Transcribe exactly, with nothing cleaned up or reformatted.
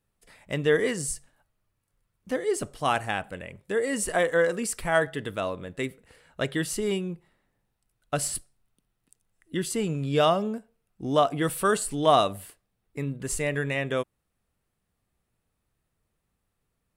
And there is there is a plot happening. There is, or at least character development. They like you're seeing a you're seeing young love, your first love in the San Hernando